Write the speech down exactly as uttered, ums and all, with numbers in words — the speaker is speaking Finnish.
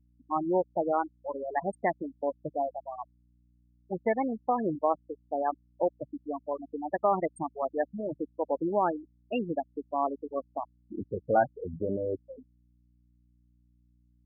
maan johtajaan oli jo lähes käsin kohtekäytävää. Musevinin pahin vastustaja, opposition kolmekymmentäkahdeksanvuotias muusikko Bobi Wine, ei hyväksy vaalitulosta.